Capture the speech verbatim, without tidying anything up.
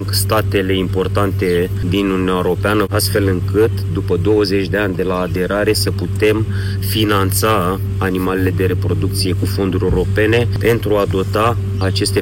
statele importante din Uniunea Europeană, astfel încât, după douăzeci de ani de la aderare, să putem finanța animalele de reproducție cu fonduri europene pentru a dota aceste